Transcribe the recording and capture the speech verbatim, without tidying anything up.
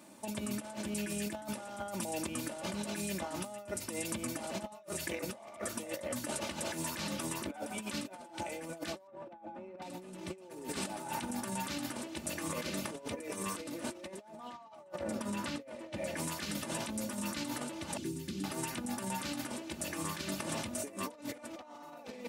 Mina, mina, mamo, mina, mina, morte, mina, morte, morte. La vida es una cosa meravigliosa. Esto es el amor.